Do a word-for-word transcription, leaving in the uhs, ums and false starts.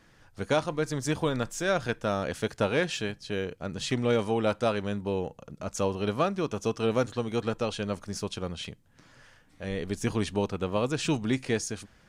וככה בעצם הצליחו לנצח את האפקט הרשת, שאנשים לא יבואו לאתר אם אין בו הצעות רלוונטיות, הצעות רלוונטיות לא מגיעות לאתר שאין אליו כניסות של אנשים. והצליחו לשבור את הדבר הזה, שוב, בלי כסף.